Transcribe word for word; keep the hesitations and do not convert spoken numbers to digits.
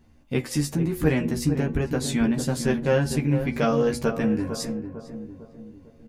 Existen diferentes interpretaciones acerca del significado de esta tendencia.